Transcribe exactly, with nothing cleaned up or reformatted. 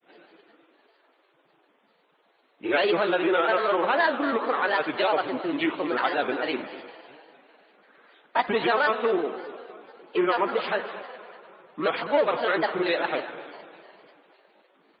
يا أيها الذين آمنوا هل أدلكم على تجارة تنجيكم من عذاب أليم؟ التجارة إذا ربحت محبوبة عند كل أحد،